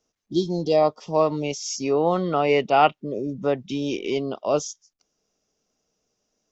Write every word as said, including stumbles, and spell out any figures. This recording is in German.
Liegen der Kommission neue Daten über die in Ost